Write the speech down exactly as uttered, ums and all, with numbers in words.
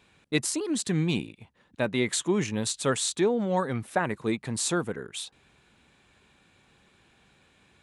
It seems to me that the exclusionists are still more emphatically conservators.